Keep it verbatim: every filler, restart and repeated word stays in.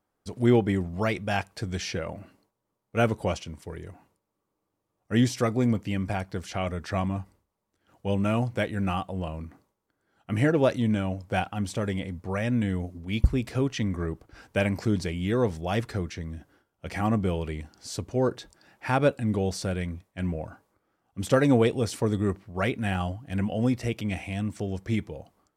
We will be right back to the show. But I have a question for you. Are you struggling with the impact of childhood trauma? Well, know that you're not alone. I'm here to let you know that I'm starting a brand new weekly coaching group that includes a year of live coaching, accountability, support, habit and goal setting, and more. I'm starting a waitlist for the group right now, and I'm only taking a handful of people.